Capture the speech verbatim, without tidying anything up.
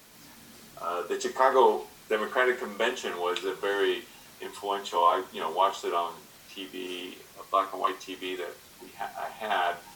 Uh, the Chicago Democratic Convention was a very influential. I you know watched it on T V, black and white T V that we ha- I had